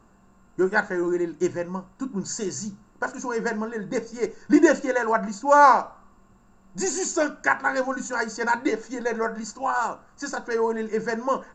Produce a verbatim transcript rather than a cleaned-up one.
Yo vient faire l'événement, tout le monde saisit. Parce que son événement, il défiait, il défiait les lois de l'histoire. dix-huit cent quatre, la révolution haïtienne a défié les lois de l'histoire. C'est ça qui fait l'événement.